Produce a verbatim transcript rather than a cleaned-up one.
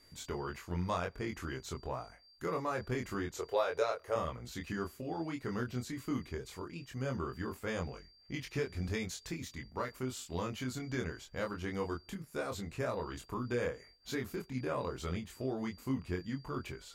Storage from My Patriot Supply. Go to my patriot supply dot com and secure four-week emergency food kits for each member of your family. Each kit contains tasty breakfasts, lunches, and dinners, averaging over two thousand calories per day. Save fifty dollars on each four-week food kit you purchase.